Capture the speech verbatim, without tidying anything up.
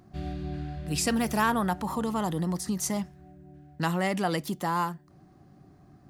Když jsem hned ráno napochodovala do nemocnice, nahlédla letitá